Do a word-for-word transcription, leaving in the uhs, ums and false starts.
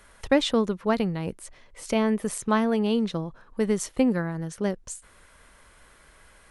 threshold of wedding nights stands a smiling angel with his finger on his lips.